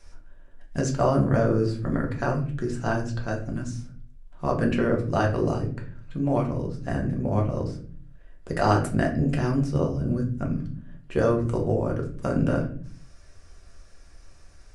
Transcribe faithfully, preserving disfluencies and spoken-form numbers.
As Dawn rose from her couch beside Tithonus, harbinger of light alike to mortals and immortals, the gods met in council, and with them Jove, the lord of thunder.